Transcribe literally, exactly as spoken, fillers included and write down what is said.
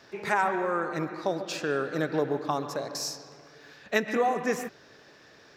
power and culture in a global context. And throughout this